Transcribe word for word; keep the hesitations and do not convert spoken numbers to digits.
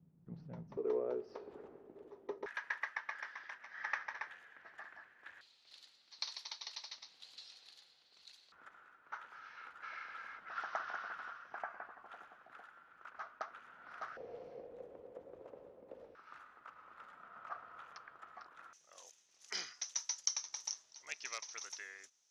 circumstance. Otherwise. Well, I might give up for the day.